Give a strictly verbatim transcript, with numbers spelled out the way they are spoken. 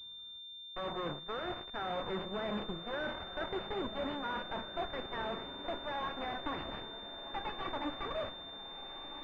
A reverse toe is when you're purposely giving off a flipper toe to throw off your opponent. Perfect example, then somebody